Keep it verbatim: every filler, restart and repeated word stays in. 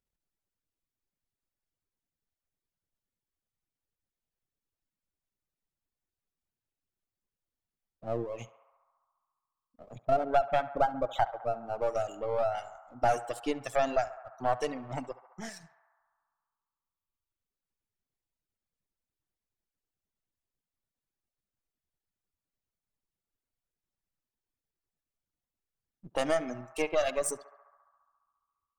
ايوه، فعلا. لا فعلا طلع عندك حق فعلا الموضوع ده، اللي هو بعد التفكير انت فعلا لا اقنعتني بالموضوع. تمام، من كده كده اجازة.